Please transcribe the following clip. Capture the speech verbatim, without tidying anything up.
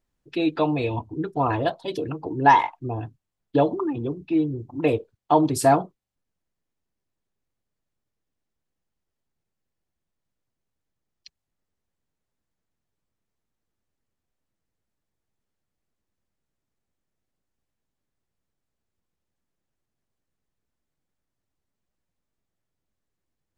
cái con mèo nước ngoài á, thấy tụi nó cũng lạ mà giống này giống kia nhưng cũng đẹp. Ông thì sao?